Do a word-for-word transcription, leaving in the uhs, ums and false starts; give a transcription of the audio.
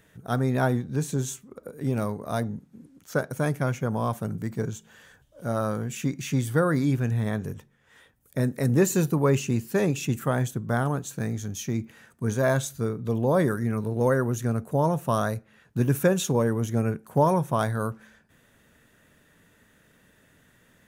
I mean, I this is, you know, I th thank Hashem often because uh, she she's very even-handed. And and this is the way she thinks. She tries to balance things. And she was asked, the, the lawyer, you know, the lawyer was going to qualify, the defense lawyer was going to qualify her